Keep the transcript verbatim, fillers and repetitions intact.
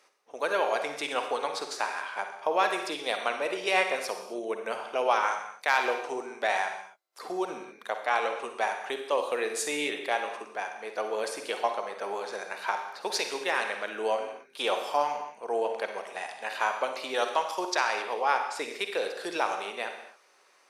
ผมก็จะบอกว่าจริงๆเราควรต้องศึกษาครับเพราะว่าจริงๆเนี่ยมันไม่ได้แยกกันสมบูรณ์เนาะระหว่างการลงทุนแบบหุ้นกับการลงทุนแบบคริปโตเคอเรนซีหรือการลงทุนแบบเมตาเวิร์สที่เกี่ยวข้องกับเมตาเวิร์สนะครับทุกสิ่งทุกอย่างเนี่ยมันล้วนเกี่ยวข้องรวมกันหมดแหละนะครับบางทีเราต้องเข้าใจเพราะว่าสิ่งที่เกิดขึ้นเหล่านี้เนี่ย